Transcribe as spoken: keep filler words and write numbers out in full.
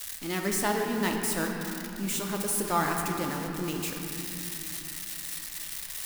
And every Saturday night, sir, you shall have a cigar after dinner with the Major.